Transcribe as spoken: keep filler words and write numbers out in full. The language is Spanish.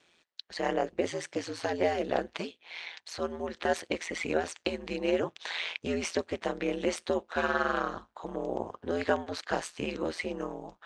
O sea, las veces que eso sale adelante son multas excesivas en dinero y he visto que también les toca como, no digamos castigo, sino